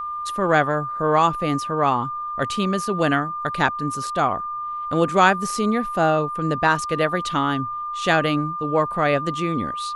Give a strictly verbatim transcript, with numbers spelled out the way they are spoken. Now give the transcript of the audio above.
Forever, hurrah fans, hurrah. Our team is a winner, our captain's a star. And we'll drive the senior foe from the basket every time, shouting the war cry of the juniors.